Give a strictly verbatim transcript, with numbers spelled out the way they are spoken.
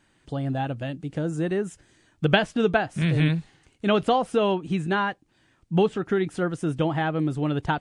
play in that event because it is the best of the best. Mm-hmm. And, you know, it's also, he's not, most recruiting services don't have him as one of the top